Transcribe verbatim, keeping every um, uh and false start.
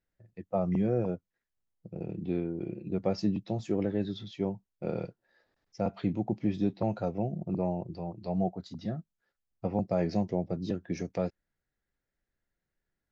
et pas mieux euh, de, de passer du temps sur les réseaux sociaux. Euh, ça a pris beaucoup plus de temps qu'avant dans, dans, dans mon quotidien. Avant, par exemple, on va dire que je passe